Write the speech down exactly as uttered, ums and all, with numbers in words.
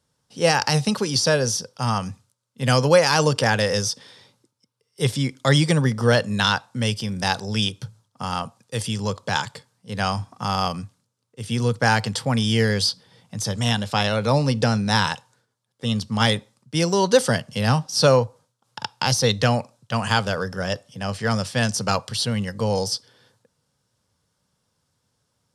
Yeah, I think what you said is, um, you know, the way I look at it is, if you are you going to regret not making that leap uh, if you look back? You know, um, if you look back in twenty years and said, man, if I had only done that, things might be a little different, you know? So I say, don't, don't have that regret. You know, if you're on the fence about pursuing your goals,